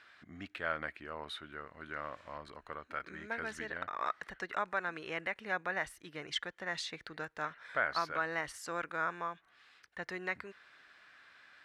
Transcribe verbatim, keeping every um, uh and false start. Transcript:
mi kell neki ahhoz, hogy, a, hogy a, az akaratát véghez meg azért, vigye. A, tehát, hogy abban, ami érdekli, abban lesz igenis kötelességtudata, Persze. abban lesz szorgalma. Tehát, hogy nekünk